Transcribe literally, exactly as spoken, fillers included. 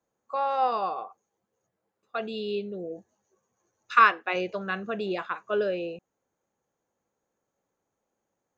ก็พอดีหนูผ่านไปตรงนั้นพอดีอะค่ะ ก็เลย